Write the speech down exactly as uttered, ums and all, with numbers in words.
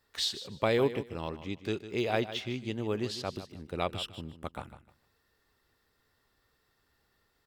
بایو technology تہٕ A I چھِ یِنہٕ وٲلِس سبز انقلابس کُن پکان۔